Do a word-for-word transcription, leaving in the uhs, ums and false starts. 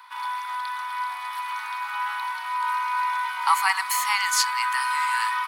Auf einem Felsen in der Höhe